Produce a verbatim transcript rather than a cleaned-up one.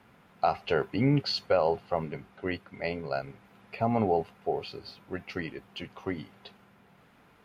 After being expelled from the Greek mainland, Commonwealth forces retreated to Crete.